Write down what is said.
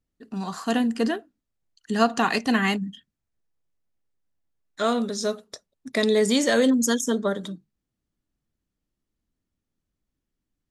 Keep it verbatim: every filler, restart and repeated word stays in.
مؤخرا كده، اللي هو بتاع ايتن عامر. اه بالظبط، كان لذيذ قوي المسلسل برضو.